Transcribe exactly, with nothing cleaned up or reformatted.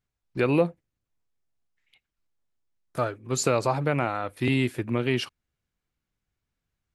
يلا. طيب بص يا صاحبي، انا في في دماغي